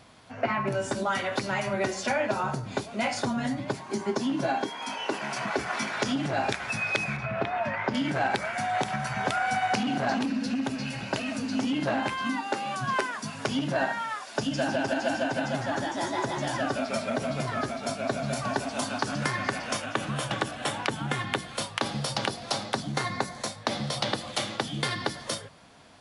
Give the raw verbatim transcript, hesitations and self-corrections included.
Fabulous lineup tonight, and we're going to start it off. The next woman is the diva. Diva. Diva. Diva. Diva. Diva.